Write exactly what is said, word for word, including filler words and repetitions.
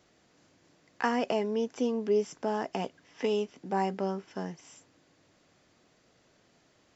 I Am meeting Brisbane At Faith Bible First